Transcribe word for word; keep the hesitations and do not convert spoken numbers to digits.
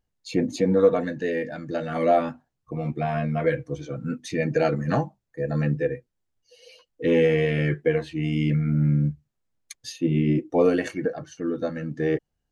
siendo totalmente, en plan, ahora, como en plan, a ver, pues eso, sin enterarme, ¿no? Que no me entere. Eh, pero si, si puedo elegir absolutamente